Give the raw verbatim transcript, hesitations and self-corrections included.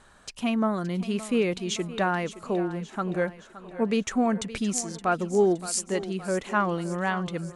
came on, and he feared he should die of cold and hunger, or be torn to pieces by the wolves that he heard howling around him.